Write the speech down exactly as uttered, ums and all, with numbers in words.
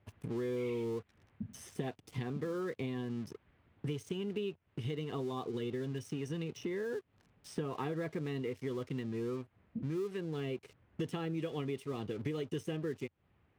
through September, and they seem to be hitting a lot later in the season each year. So I would recommend, if you're looking to move, move in like the time you don't want to be in Toronto. It'd be like December, January.